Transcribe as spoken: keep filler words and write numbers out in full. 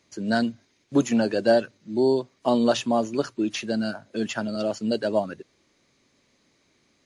bu günə qədər bu anlaşmazlıq bu iki dənə ölkənin arasında davam edir.